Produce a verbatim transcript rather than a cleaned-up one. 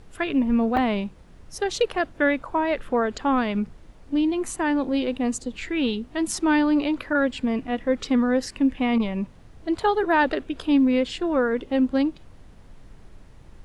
frighten him away, so she kept very quiet for a time, leaning silently against a tree and smiling encouragement at her timorous companion, until the rabbit became reassured and blinked